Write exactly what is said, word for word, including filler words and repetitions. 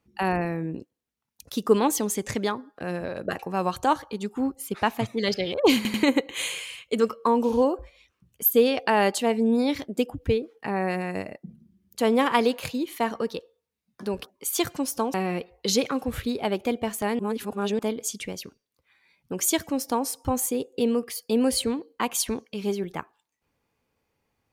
hem, qui commence et on sait très bien, heu, bah, qu'on va avoir tort et du coup, c'est pas facile à gérer. Et donc en gros, c'est, heu, tu vas venir découper, heu, tu vas venir à l'écrit faire OK, donc circonstance, heu, j'ai un conflit avec telle personne, il faut que je me telle situation. Donc circonstance, pensée, émo- émotion, action et résultat.